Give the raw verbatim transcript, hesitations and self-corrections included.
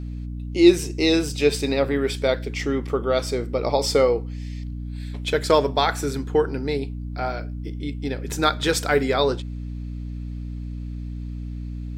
is is just in every respect a true progressive, but also checks all the boxes important to me. Uh, you know, it's not just ideology.